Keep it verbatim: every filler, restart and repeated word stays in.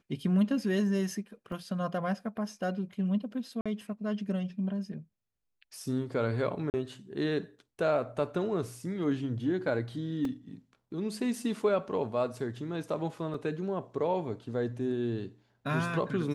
E que muitas vezes esse profissional está mais capacitado do que muita pessoa aí de faculdade grande no Brasil. Sim, cara, realmente. E tá, tá tão assim hoje em dia, cara, que eu não sei se foi aprovado certinho, mas estavam falando até de uma prova que vai ter nos Ah, próprios cara,